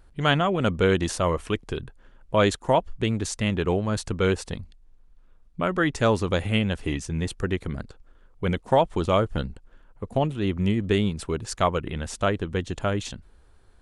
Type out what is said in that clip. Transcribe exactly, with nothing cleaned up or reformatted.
You may know when a bird is so afflicted by his crop being distended almost to bursting. Mowbray tells of a hen of his in this predicament. When the crop was opened, a quantity of new beans were discovered in a state of vegetation.